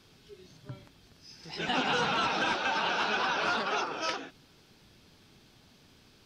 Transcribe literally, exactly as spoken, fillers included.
Get his throat.